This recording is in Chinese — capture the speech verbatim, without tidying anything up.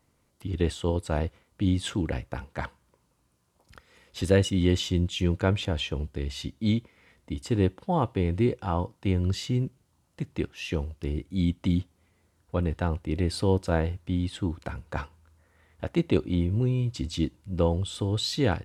伫迄个所在彼此来同工。实在是伊的心肠感谢上帝，是伊伫即个破病了后，重新得到上帝医治，阮会当伫个所在彼此同工，也得到伊每一日拢所写